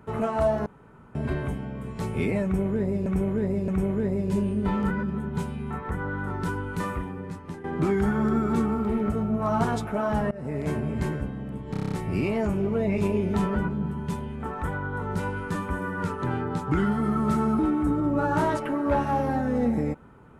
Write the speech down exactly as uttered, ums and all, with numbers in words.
cry in the rain, in the rain, in the rain. Blue eyes crying in the rain. Blue eyes crying